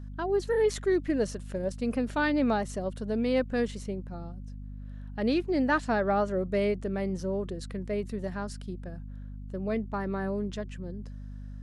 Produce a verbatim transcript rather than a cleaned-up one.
I was very scrupulous at first in confining myself to the mere purchasing part, and even in that I rather obeyed the men's orders conveyed through the housekeeper than went by my own judgment.